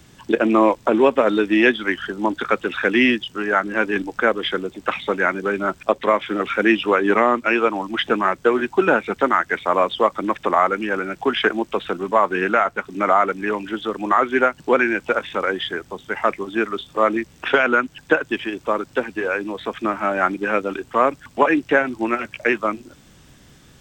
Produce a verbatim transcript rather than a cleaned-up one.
لأنه الوضع الذي يجري في منطقة الخليج، يعني هذه المكابشة التي تحصل يعني بين أطراف من الخليج وإيران أيضا والمجتمع الدولي، كلها ستنعكس على أسواق النفط العالمية، لأن كل شيء متصل ببعضه. لا أعتقد أن العالم اليوم جزر منعزلة ولن يتأثر أي شيء. تصريحات الوزير الأسترالي فعلا تأتي في إطار التهدئة إن وصفناها يعني بهذا الإطار، وإن كان هناك أيضا